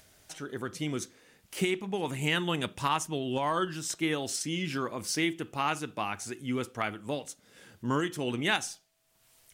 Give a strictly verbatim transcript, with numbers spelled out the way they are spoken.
if our team was capable of handling a possible large-scale seizure of safe deposit boxes at U S private vaults. Murray told him yes.